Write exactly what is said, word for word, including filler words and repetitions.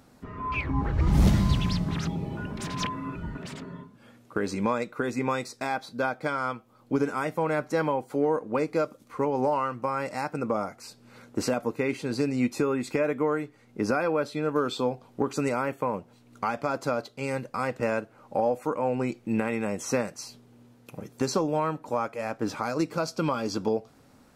Crazy Mike, crazy mikes apps dot com, with an iPhone app demo for Wake Up Pro Alarm by App in the Box. This application is in the utilities category, is iOS universal, works on the iPhone, iPod Touch, and iPad, all for only ninety-nine cents. All right, this alarm clock app is highly customizable